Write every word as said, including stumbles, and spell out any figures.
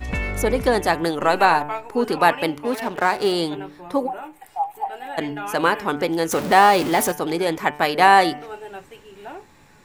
ส่วนที่เกินจากหนึ่งร้อยบาทผู้ถือบัตรเป็นผู้ชำระเองทุกสามารถถอนเป็นเงินสดได้และสะสมในเดือนถัดไปได้